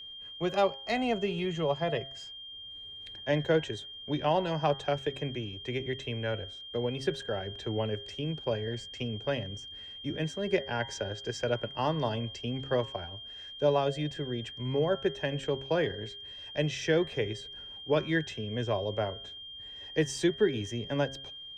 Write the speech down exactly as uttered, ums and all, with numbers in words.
without any of the usual headaches. And coaches, we all know how tough it can be to get your team noticed, but when you subscribe to one of Team Player's team plans, you instantly get access to set up an online team profile that allows you to reach more potential players and showcase what your team is all about. It's super easy and lets